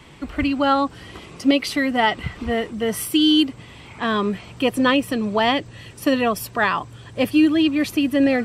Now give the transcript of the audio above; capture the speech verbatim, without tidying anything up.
pretty well to make sure that the, the seed um, gets nice and wet so that it'll sprout. If you leave your seeds in there